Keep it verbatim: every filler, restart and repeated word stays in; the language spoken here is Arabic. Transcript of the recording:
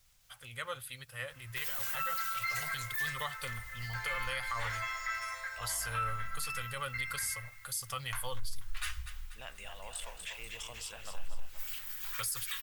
تحت الجبل في متهيألي دير او حاجة، انت ممكن تكون رحت المنطقة اللي هي حواليه. بس اه. آه، قصة الجبل دي قصة قصة تانية خالص يعني. لا دي على وصفك، مش هي دي خالص اللي احنا رحنا. بس